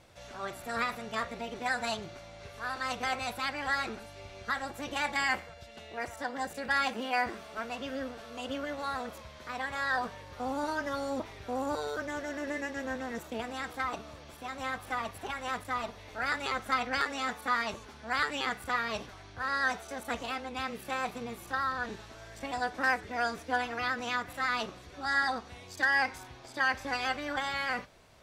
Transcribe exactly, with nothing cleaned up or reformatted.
Oh, it still hasn't got the big building. Oh my goodness, everyone, huddle together. We're still, we'll survive here. Or maybe we, maybe we won't. I don't know. Oh no. Oh no, no, no, no, no, no, no, no, no. Stay on the outside. Stay on the outside. Stay on the outside. Around the outside. Around the outside. Around the outside. Oh, it's just like Eminem says in his song. Trailer Park Girls going around the outside. Whoa, sharks. Sharks are everywhere.